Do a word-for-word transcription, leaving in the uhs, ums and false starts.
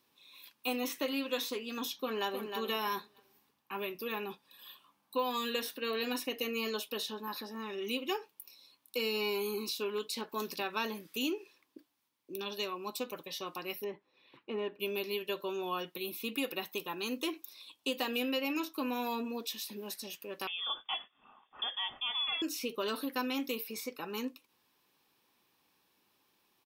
En este libro seguimos con la aventura, aventura no, con los problemas que tenían los personajes en el libro, eh, en su lucha contra Valentín. No os digo mucho porque eso aparece en el primer libro como al principio prácticamente, y también veremos cómo muchos de nuestros protagonistas psicológicamente y físicamente